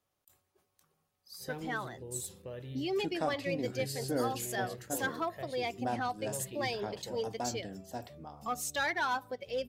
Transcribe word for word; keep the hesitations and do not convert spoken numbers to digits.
Propellants. You may be wondering the difference also, so hopefully I can help explain between the two. I'll start off with